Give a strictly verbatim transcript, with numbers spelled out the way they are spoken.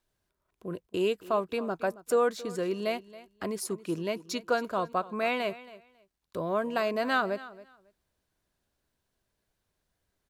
पूण एक फावटीं म्हाका चड शिजयिल्लें आनी सुकिल्लें चिकन खावपाक मेळ्ळें, तोंड लायलें ना हांवें.